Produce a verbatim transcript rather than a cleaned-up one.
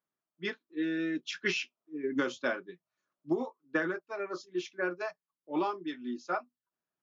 bir e, çıkış e, gösterdi. Bu devletler arası ilişkilerde olan bir lisan.